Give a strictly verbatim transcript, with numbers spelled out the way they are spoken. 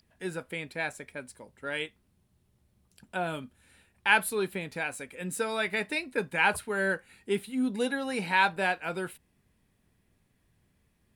is a fantastic head sculpt, right? Um, absolutely fantastic. And so, like, I think that that's where, if you literally have that other